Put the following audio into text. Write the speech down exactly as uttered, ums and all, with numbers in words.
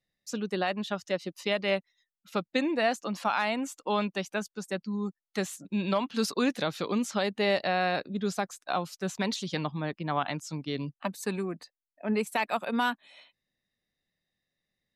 absolute Leidenschaft der für Pferde verbindest und vereinst, und durch das bist ja du das Nonplusultra für uns heute, äh, wie du sagst, auf das Menschliche nochmal genauer einzugehen. Absolut. Und ich sage auch immer,